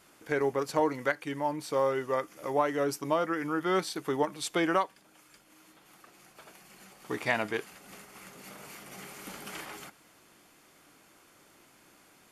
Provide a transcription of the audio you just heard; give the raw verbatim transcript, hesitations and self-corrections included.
pedal, but it's holding vacuum on, so uh, away goes the motor in reverse if we want to speed it up. We can a bit.